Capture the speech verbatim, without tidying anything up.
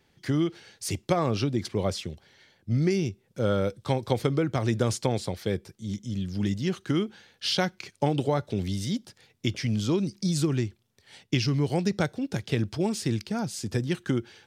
que c'est pas un jeu d'exploration. Mais euh, quand, quand Fumble parlait d'instance, en fait, il, il voulait dire que chaque endroit qu'on visite est une zone isolée. Et je me rendais pas compte à quel point c'est le cas. C'est-à-dire que